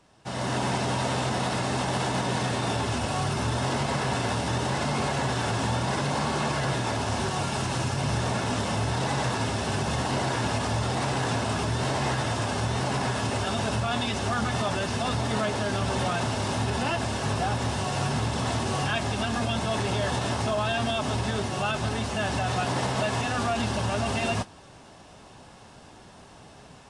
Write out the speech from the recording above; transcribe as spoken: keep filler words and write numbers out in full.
Let's get her running, so run okay like